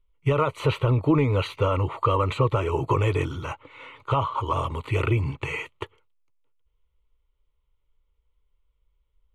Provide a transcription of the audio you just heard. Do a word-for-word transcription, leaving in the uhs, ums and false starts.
ja ratsastan kuningastaan uhkaavan sotajoukon edellä, kahlaamot ja rinteet.